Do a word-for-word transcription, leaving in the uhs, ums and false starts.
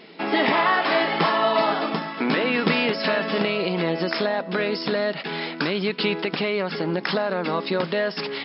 to have it all. May you be as fascinating as a slap bracelet. May you keep the chaos and the clutter off your desk.